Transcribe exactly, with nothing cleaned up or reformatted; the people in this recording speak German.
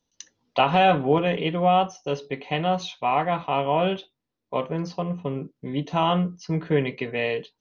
Daher wurde Eduards des Bekenners Schwager Harold Godwinson von Withan zum König gewählt.